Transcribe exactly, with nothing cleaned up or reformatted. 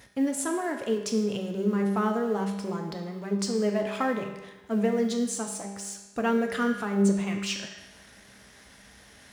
In the summer of eighteen eighty, my father left London and went to live at Harding, a village in Sussex, but on the confines of Hampshire.